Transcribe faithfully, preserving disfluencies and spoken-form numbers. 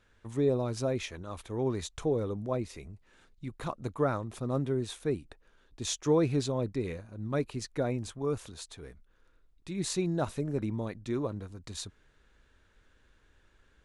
of realization after all his toil and waiting, you cut the ground from under his feet, destroy his idea and make his gains worthless to him. Do you see nothing that he might do under the disappointment?